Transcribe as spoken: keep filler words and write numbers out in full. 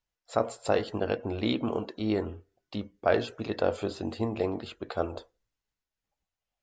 Satzzeichen retten Leben und Ehen, die Beispiele dafür sind hinlänglich bekannt.